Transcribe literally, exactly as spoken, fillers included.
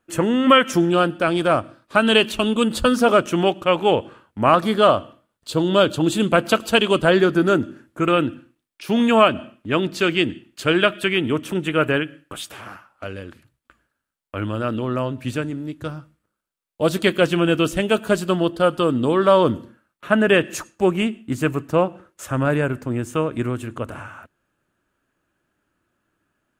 정말 중요한 땅이다. 하늘의 천군 천사가 주목하고 마귀가 정말 정신 바짝 차리고 달려드는 그런 중요한 영적인 전략적인 요충지가 될 것이다. 할렐루야. 얼마나 놀라운 비전입니까? 어저께까지만 해도 생각하지도 못하던 놀라운 하늘의 축복이 이제부터 사마리아를 통해서 이루어질 거다.